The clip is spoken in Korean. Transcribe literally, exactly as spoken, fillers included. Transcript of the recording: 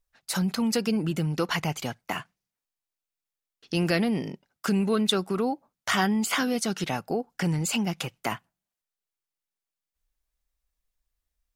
전통적인 믿음도 받아들였다. 인간은 근본적으로 반사회적이라고 그는 생각했다.